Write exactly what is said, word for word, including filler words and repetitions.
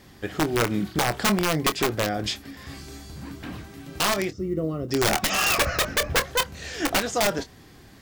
Who wouldn't? Now come here and get your badge. Obviously you don't want to do that. I just saw this.